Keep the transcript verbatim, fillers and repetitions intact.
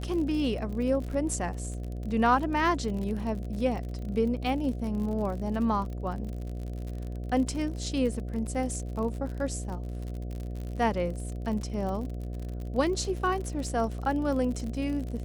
can be a real princess. Do not imagine you have yet been anything more than a mock one, until she is a princess over herself. That is, until, when she finds herself unwilling to do the